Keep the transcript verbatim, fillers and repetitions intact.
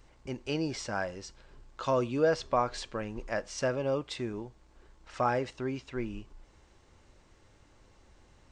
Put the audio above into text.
in any size, call U S Box Spring at seven oh two, five three three,